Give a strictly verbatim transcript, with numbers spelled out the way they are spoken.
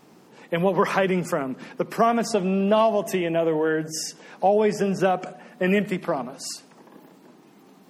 and what we're hiding from. The promise of novelty, in other words, always ends up an empty promise.